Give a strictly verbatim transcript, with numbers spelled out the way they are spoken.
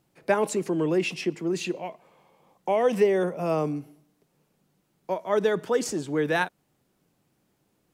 bouncing from relationship to relationship. Are, are there um, are, are there places where that